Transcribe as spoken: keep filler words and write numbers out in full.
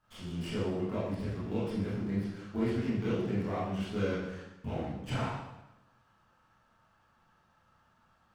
to show we've got these different looks and different things, ways we can build things rather than just the boom, chop.